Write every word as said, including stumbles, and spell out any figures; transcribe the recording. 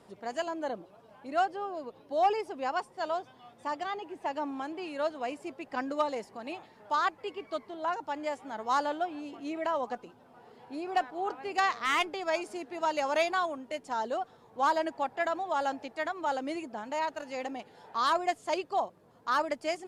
ప్రజలందరం ఈరోజు పోలీసు వ్యవస్థలో సగానికి సగం మంది ఈరోజు వైసీపీ కండువాలు వేసుకొని పార్టీకి తొత్తుల్లాగా పనిచేస్తున్నారు. వాళ్ళల్లో ఈ ఈవిడ ఒకటి. ఈవిడ పూర్తిగా యాంటీ వైసీపీ వాళ్ళు ఎవరైనా ఉంటే చాలు వాళ్ళని కొట్టడము, వాళ్ళని తిట్టడం, వాళ్ళ మీదకి దండయాత్ర చేయడమే. ఆవిడ సైకో. ఆవిడ చేసిన